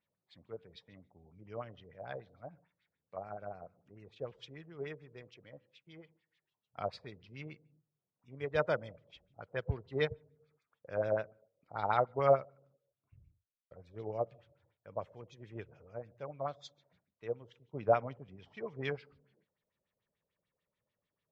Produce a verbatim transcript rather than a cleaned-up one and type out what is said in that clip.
cinquenta e cinco milhões de reais, não é? Para esse auxílio, evidentemente que acedi imediatamente, até porque é, a água, para dizer o óbvio, é uma fonte de vida, não é? Então nós temos que cuidar muito disso. E eu vejo